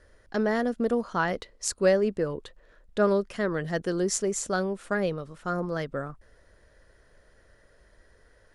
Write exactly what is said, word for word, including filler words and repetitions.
A man of middle height, squarely built, Donald Cameron had the loosely slung frame of a farm labourer.